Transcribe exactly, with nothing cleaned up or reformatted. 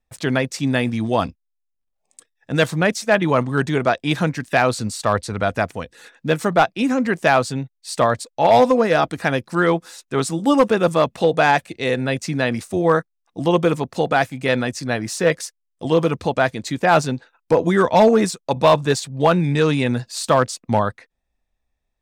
after nineteen ninety-one. And then from nineteen ninety-one, we were doing about eight hundred thousand starts at about that point. And then from about eight hundred thousand starts all the way up, it kind of grew. There was a little bit of a pullback in nineteen ninety-four, a little bit of a pullback again in nineteen ninety-six, a little bit of pullback in two thousand, but we were always above this one million starts mark